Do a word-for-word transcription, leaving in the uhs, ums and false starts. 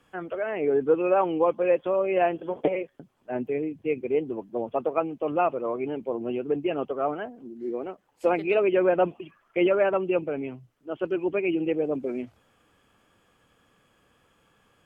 No toca nada, y de pronto da un golpe de esto y la gente, porque, la gente sigue queriendo, porque como está tocando en todos lados, pero aquí no, por donde yo vendía no tocaba nada, digo, no, tranquilo que yo voy a dar, que yo voy a dar un día un premio, no se preocupe que yo un día voy a dar un premio.